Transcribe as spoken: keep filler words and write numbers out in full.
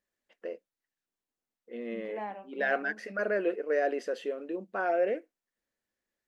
esté. Eh, claro, y claro. La máxima re realización de un padre